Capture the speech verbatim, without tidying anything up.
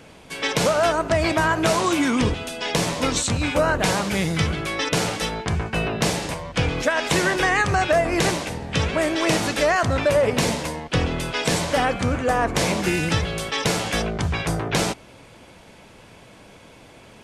Well, babe, I know you will see what I mean. Try to remember, baby, when we're together, baby, just how good life can be.